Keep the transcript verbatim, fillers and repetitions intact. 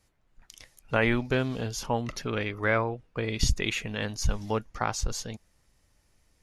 Lyubim is home to a railway station and some wood processing.